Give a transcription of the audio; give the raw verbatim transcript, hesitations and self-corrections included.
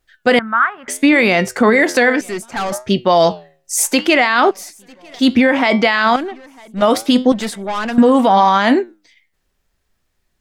But in my experience, career services tells people, stick it out, keep your head down. Most people just want to move on.